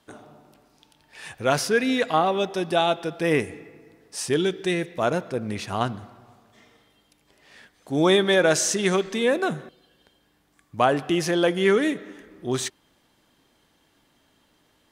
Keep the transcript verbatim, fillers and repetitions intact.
रसरी आवत जात ते सिलते परत निशान। कुएं में रस्सी होती है ना, बाल्टी से लगी हुई, उस